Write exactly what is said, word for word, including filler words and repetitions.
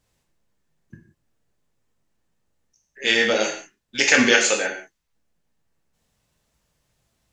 ايه بقى؟ ليه كان بيحصل يعني؟